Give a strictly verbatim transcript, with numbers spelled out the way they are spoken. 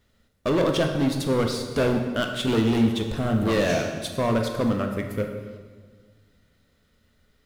A lot of Japanese tourists don't actually leave Japan. Right? Yeah. It's far less common, I think, for